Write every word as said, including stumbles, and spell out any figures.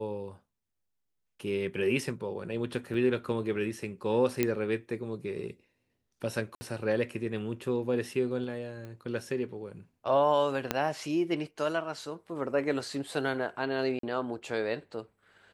que predicen, pues bueno, hay muchos capítulos como que predicen cosas y de repente como que pasan cosas reales que tienen mucho parecido con la, con la serie, pues bueno. Oh, ¿verdad? Sí, tenéis toda la razón. Pues verdad que los Simpsons han, han adivinado muchos eventos.